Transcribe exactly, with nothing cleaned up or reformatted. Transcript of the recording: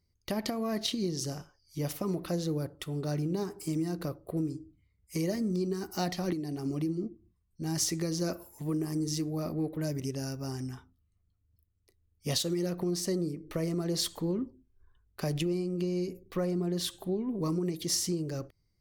Taata wa Kiiza yafa mukazi wattu ng'alina emyaka kkumi era nnyina ataalina na mulimu n'asigaza obuvunaanyizibwa bw'okulabirira abaana. Yasomera ku Nsenyi Primary School, Kajwenge Primary School wamu ne Kisinga